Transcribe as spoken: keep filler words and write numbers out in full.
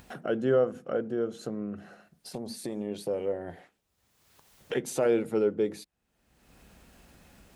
I do have I do have some some seniors that are excited for their big